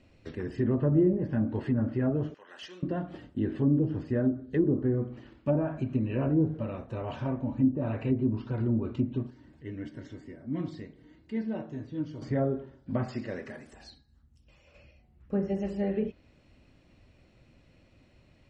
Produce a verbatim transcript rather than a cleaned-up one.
Hay que decirlo también, están cofinanciados por la Xunta y el Fondo Social Europeo para itinerarios, para trabajar con gente a la que hay que buscarle un huequito en nuestra sociedad. Montse, ¿qué es la atención social básica de Cáritas? Pues es el servicio